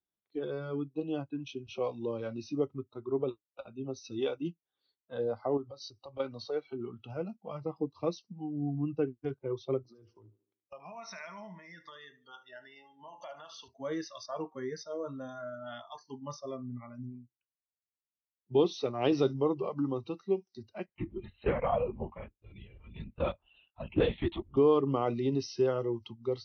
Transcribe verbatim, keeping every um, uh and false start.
آه، والدنيا هتمشي ان شاء الله. يعني سيبك من التجربة القديمة السيئة دي. آه، حاول بس تطبق النصايح اللي قلتها لك وهتاخد خصم ومنتجك هيوصلك زي الفل. طب هو سعرهم ايه طيب؟ يعني الموقع نفسه كويس، اسعاره كويسة، ولا اطلب مثلا من على نون؟ بص انا عايزك برضو قبل ما تطلب تتاكد من السعر على المواقع التانية. يعني انت هتلاقي في تجار معلين السعر وتجار